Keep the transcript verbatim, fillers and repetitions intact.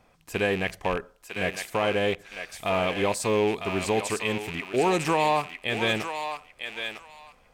today, next part today, next, next Friday. Part, next Friday. Uh, we also, the results uh, we also, are in for the, the Aura draw, and then, and then